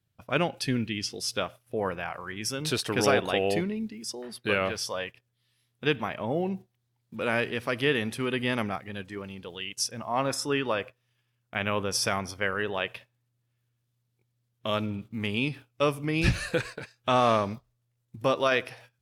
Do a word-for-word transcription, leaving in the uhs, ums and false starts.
I don't tune diesel stuff for that reason. Just to roll coal. Because I like tuning diesels, but yeah. just like I did my own. But I, if I get into it again, I'm not going to do any deletes. And honestly, like, I know this sounds very like un-me of me. um, but like